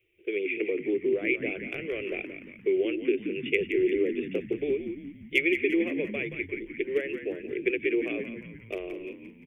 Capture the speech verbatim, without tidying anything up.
Information about both ride that and run that. For one person here to really register for both. Even if you don't have a bike, you can, you can rent one. Even if you don't have um,